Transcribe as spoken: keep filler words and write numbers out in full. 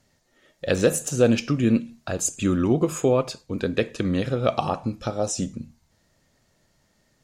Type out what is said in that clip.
Er setzte seine Studien als Biologe fort und entdeckte mehrere Arten Parasiten.